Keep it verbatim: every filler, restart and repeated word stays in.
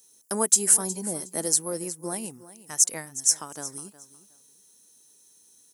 "And what do you find in it that is worthy of blame?" asked Aramis haughtily.